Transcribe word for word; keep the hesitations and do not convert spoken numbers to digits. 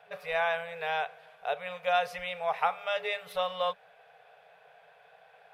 أبي القاسم محمد صلى الله